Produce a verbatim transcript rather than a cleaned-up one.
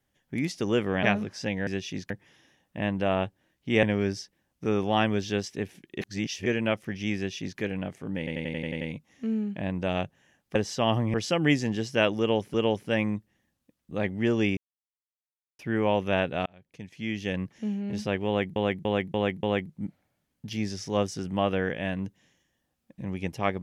who used to live around, Catholic singer, as she's, and uh, he and it was the line was just if if she's good enough for Jesus, she's good enough for me. Mm. And uh, but a song for some reason, just that little little thing, like really through all that uh, confusion, mm-hmm. it's like well, like well, like well, like well, like well, like Jesus loves his mother, and and we can talk about.